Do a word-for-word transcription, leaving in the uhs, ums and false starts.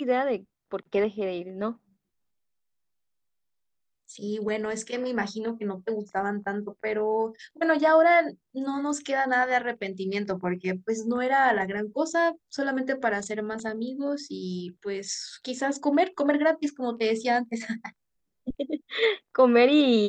idea de por qué dejé de ir, ¿no? Sí, bueno, es que me imagino que no te gustaban tanto, pero bueno, ya ahora no nos queda nada de arrepentimiento porque pues no era la gran cosa, solamente para hacer más amigos y pues quizás comer, comer gratis, como te decía antes. Comer y